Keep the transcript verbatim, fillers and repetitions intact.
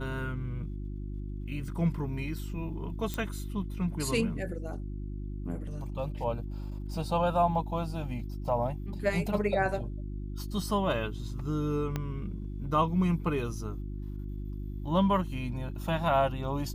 um, e de compromisso, consegue-se tudo tranquilamente. Sim, é verdade. É verdade. Portanto, olha, se eu souber dar uma coisa, eu digo-te, está bem? Ok, obrigada. Se tu souberes de, de alguma empresa, Lamborghini, Ferrari ou isso